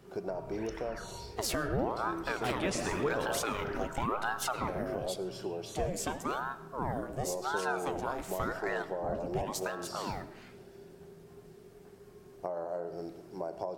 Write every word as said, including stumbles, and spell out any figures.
could not be with us. Sure. I guess they will. Uh, others who are sick. We're also mindful of our loved ones. Our, our, my apologies.